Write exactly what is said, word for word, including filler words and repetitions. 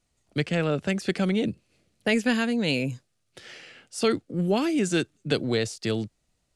Michaela, thanks for coming in. Thanks for having me. So why is it that we're still